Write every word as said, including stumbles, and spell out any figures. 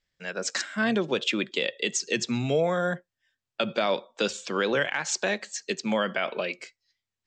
That's kind of what you would get. It's it's more about the thriller aspect. It's more about like